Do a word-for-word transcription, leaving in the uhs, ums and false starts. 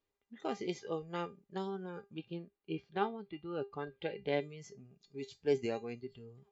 Because it's oh now now now begin if now want to do a contract that means mm, which place they are going to do.